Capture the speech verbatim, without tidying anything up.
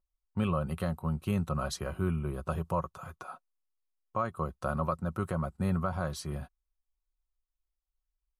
milloin ikään kuin kiintonaisia hyllyjä tai portaita. Paikoittain ovat ne pykemät niin vähäisiä,